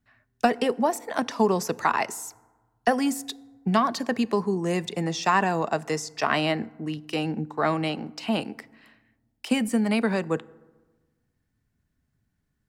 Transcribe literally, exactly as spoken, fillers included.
But it wasn't a total surprise, at least not to the people who lived in the shadow of this giant, leaking, groaning tank. Kids in the neighborhood would